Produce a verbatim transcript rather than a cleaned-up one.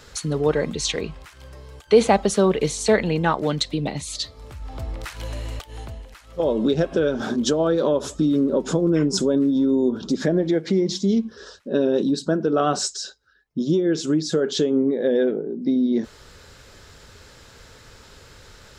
in the water industry. This episode is certainly not one to be missed. Paul, we had the joy of being opponents when you defended your PhD. Uh, you spent the last years researching uh, the